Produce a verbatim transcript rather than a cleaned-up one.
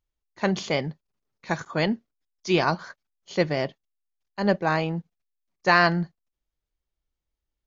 cynllun, cychwyn, diolch, llyfr, yn y blaen, dan.